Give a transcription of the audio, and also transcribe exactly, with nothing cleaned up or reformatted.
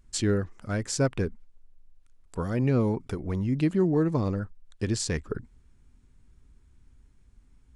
Monsieur, I accept it, for I know that when you give your word of honor, it is sacred.